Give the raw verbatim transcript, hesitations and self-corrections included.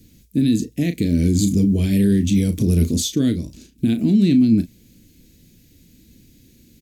than as echoes of the wider geopolitical struggle, not only among the